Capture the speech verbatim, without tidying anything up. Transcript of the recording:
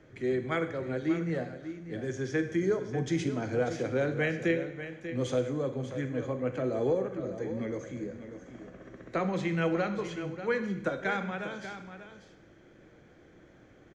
que marca una línea en ese sentido. Muchísimas gracias, realmente nos ayuda a cumplir mejor nuestra labor, la tecnología. Estamos inaugurando cincuenta cámaras